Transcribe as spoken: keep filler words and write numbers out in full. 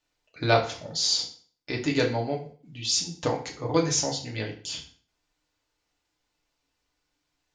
La France est également membre du think tank Renaissance numérique.